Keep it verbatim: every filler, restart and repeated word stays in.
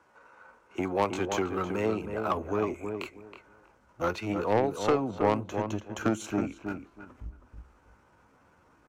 He wanted to remain awake, but he also wanted to sleep.